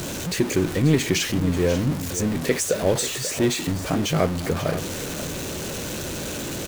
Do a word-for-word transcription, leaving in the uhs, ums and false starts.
Titel englisch geschrieben werden, sind die Texte ausschließlich in Panjabi gehalten.